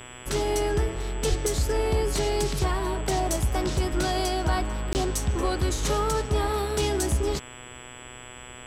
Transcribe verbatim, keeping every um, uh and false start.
І пішли з життя, перестань підливать їм воду щодня.